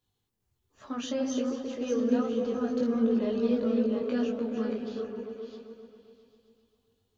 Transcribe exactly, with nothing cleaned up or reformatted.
Franchesse est située au nord du département de l'Allier, dans le bocage bourbonnais.